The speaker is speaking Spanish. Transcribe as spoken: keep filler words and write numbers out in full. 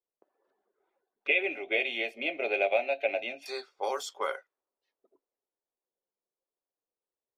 Kevin Ruggeri es miembro de la banda canadiense Foursquare.